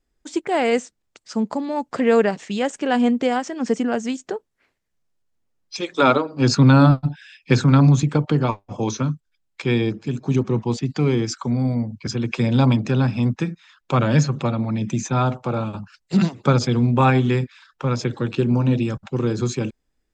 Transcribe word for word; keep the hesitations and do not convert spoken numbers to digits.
Música es, son como coreografías que la gente hace, no sé si lo has visto. Sí, claro, es una, es una música pegajosa que, el cuyo propósito es como que se le quede en la mente a la gente para eso, para monetizar, para, para hacer un baile, para hacer cualquier monería por redes sociales.